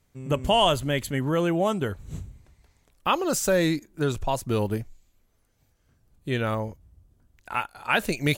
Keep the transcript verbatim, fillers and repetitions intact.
The pause makes me really wonder. I'm going to say there's a possibility. You know, I, I think Mickey